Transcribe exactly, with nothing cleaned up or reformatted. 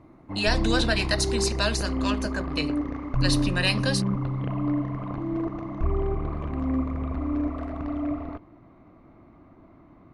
Hi ha dues varietats principals d'alcohols de Capdell: les primerenques